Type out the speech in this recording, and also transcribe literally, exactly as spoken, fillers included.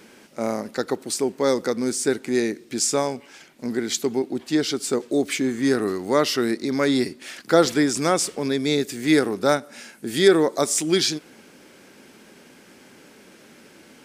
как апостол Павел к одной из церквей писал, он говорит, чтобы утешиться общей верою, вашей и моей. Каждый из нас, он имеет веру, да? Веру от слышания.